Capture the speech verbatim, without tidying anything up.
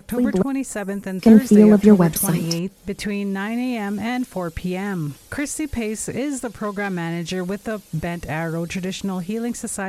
October twenty-seventh and Thursday, October twenty-eighth, between nine a.m. and four p.m. Christy Pace is the program manager with the Bent Arrow Traditional Healing Society